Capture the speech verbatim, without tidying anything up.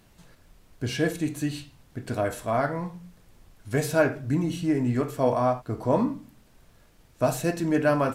beschäftigt sich mit drei Fragen. Weshalb bin ich hier in die J V A gekommen? Was hätte mir damals